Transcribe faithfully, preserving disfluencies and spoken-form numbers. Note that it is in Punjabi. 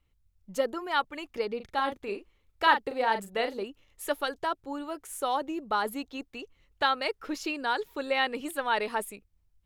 ਜਦੋਂ ਮੈਂ ਆਪਣੇ ਕ੍ਰੈਡਿਟ ਕਾਰਡ 'ਤੇ ਘੱਟ ਵਿਆਜ ਦਰ ਲਈ ਸਫ਼ਲਤਾਪੂਰਵਕ ਸੌ ਦੀ ਬਾਜ਼ੀ ਕੀਤੀ ਤਾਂ ਮੈਂ ਖੁਸ਼ੀ ਨਾਲ ਫੁਲਿਆ ਨਹੀਂ ਸਮਾ ਰਿਹਾ ਸੀ।